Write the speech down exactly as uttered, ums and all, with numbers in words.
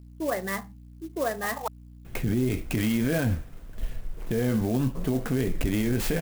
สวยไหมสวยไหม Kvekrive. Det är ont att kvekrive sig.